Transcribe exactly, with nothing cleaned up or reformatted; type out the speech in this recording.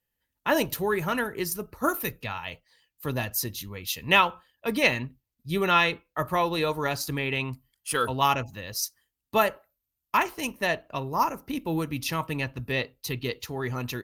I think Torii Hunter is the perfect guy for that situation. Now, again, you and I are probably overestimating sure. a lot of this, but I think that a lot of people would be chomping at the bit to get Torii Hunter